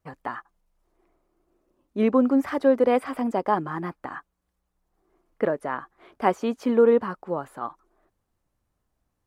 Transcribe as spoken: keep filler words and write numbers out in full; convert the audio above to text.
였다. 일본군 사졸들의 사상자가 많았다. 그러자 다시 진로를 바꾸어서